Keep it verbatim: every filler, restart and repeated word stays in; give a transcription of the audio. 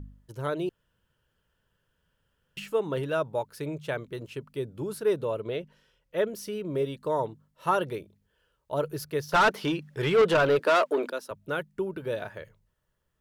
राजधानी विश्व महिला बॉक्सिंग चैंपियनशिप के दूसरे दौर में एम.सी. मेरी कॉम हार गईं और इसके साथ ही रियो जाने का उनका सपना टूट गया है।